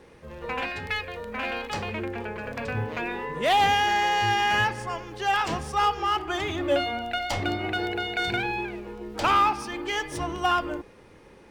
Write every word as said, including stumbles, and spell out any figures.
Yes, I'm jealous of my baby, 'cause she gets a loving